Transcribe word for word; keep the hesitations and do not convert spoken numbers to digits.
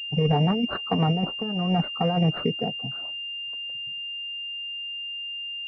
Riudanencs com a mestre en una escola de xiquetes.